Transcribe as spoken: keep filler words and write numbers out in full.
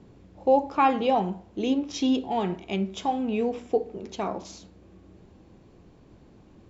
Ho Kah Leong Lim Chee Onn and Chong You Fook Charles